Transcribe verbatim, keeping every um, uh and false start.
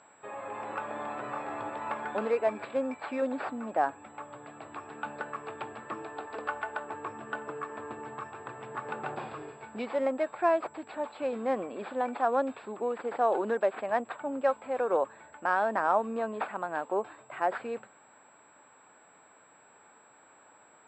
오늘의 간추린 주요 뉴스입니다. 뉴질랜드 크라이스트 처치에 있는 이슬람 사원 두 곳에서 오늘 발생한 총격 테러로 사십구 명이 사망하고 다수의